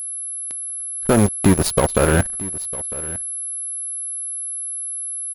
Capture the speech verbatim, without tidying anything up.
Let's go ahead and do the spell starter. Do the spell starter.